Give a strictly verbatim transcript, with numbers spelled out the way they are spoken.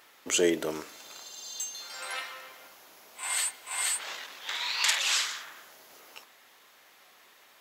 dobrze idą.